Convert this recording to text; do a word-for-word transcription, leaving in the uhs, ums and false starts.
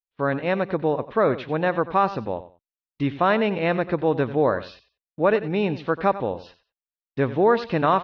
for an amicable approach whenever possible. Defining amicable divorce. What it means for couples. Divorce can often